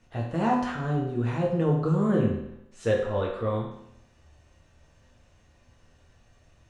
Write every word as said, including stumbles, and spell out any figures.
At that time you had no gun, said Polychrome.